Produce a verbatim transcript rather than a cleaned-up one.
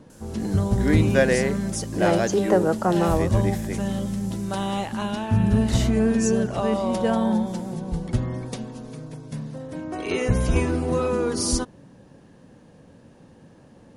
Green Valley, la radio fait de l'effet. Monsieur le Président,